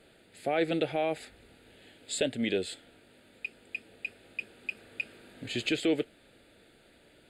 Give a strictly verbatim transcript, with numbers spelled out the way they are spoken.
five and a half centimeters, which is just over